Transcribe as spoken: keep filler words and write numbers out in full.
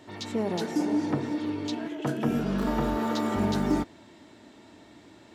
Ще раз.